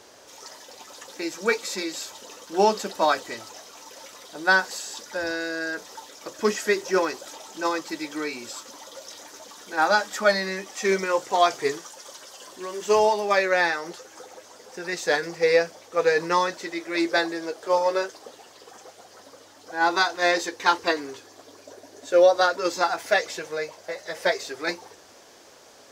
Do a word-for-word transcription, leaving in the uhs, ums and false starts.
is Wickes's water piping, and that's uh, a push fit joint, ninety degrees. Now that twenty-two mil piping runs all the way around to this end here. Got a ninety degree bend in the corner. Now that there's a cap end. So what that does, that effectively, effectively